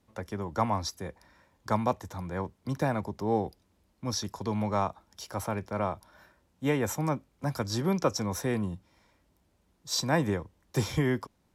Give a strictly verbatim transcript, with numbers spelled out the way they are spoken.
たけど我慢して頑張ってたんだよみたいなことをもし子供が聞かされたら、いやいやそんななんか自分たちのせいにしないでよっていう